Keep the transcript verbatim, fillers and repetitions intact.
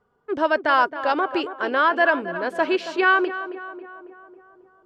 भवता कमपि अनादरं न सहिष्यामि।